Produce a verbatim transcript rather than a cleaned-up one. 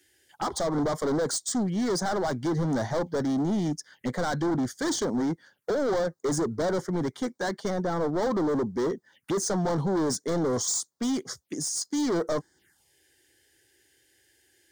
I'm talking about for the next two years, how do I get him the help that he needs? And can I do it efficiently? Or is it better for me to kick that can down the road a little bit, get someone who is in the spe- sphere of